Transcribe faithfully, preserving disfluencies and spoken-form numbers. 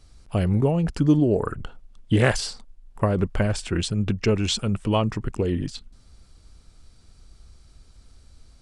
I am going to the Lord. Yes, cried the pastors and the judges and philanthropic ladies.